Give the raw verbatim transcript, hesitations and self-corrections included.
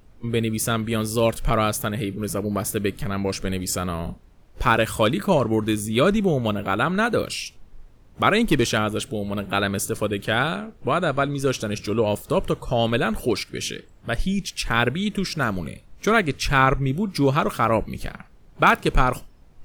بنویسن بیان زارت پرا از تن حیوان زبون بسته بکنن باش بنویسن ها. پر خالی کاربرد زیادی به عنوان قلم نداشت. برای اینکه بشه ازش به عنوان قلم استفاده کرد باید اول میذاشتنش جلو آفتاب تا کاملا خشک بشه و هیچ چربی توش نمونه، چون اگه چرب می بود جوهر رو خراب میکرد. بعد که پر